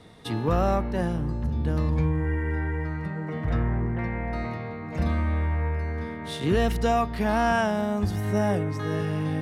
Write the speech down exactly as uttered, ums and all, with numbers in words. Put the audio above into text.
She walked out the door. She left all kinds of things there.